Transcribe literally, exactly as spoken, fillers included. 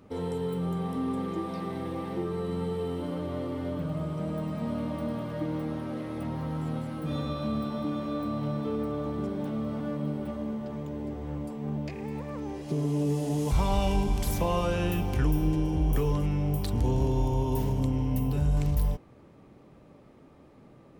O Haupt voll Blut und Wunden,